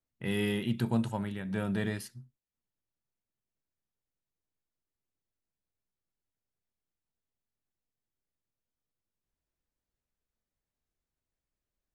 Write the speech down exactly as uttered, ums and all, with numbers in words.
Eh, ¿y tú con tu familia? ¿De dónde eres?